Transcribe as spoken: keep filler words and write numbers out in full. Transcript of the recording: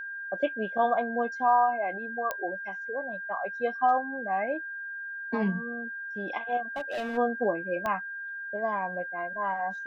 có thích gì không, anh mua cho, hay là đi mua uống trà sữa này nọ kia không đấy. Ừ. Xong thì anh em các em hơn tuổi thế mà, thế là mấy cái mà